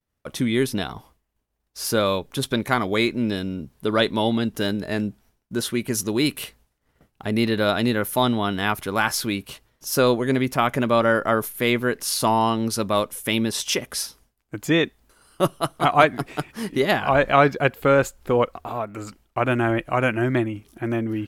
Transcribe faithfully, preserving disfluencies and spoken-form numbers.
two years now. So just been kind of waiting in the right moment, and, and this week is the week. I needed a I needed a fun one after last week. So we're going to be talking about our, our favorite songs about famous chicks. That's it. I, I yeah. I, I at first thought, oh, there's, I don't know, I don't know many, and then we